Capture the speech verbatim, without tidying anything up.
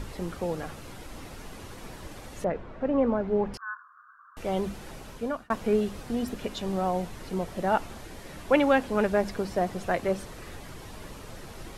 bottom corner. So putting in my water, again, if you're not happy, use the kitchen roll to mop it up. When you're working on a vertical surface like this,